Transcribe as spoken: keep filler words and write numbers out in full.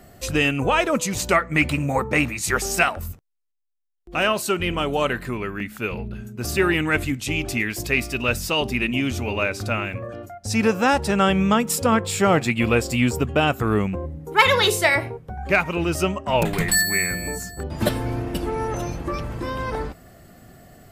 Then why don't you start making more babies yourself? I also need my water cooler refilled. The Syrian refugee tears tasted less salty than usual last time. See to that, and I might start charging you less to use the bathroom. Right away, sir! Capitalism always wins.